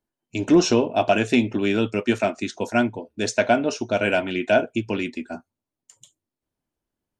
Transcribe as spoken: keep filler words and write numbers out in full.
Incluso aparece incluido el propio Francisco Franco, destacando su carrera militar y política.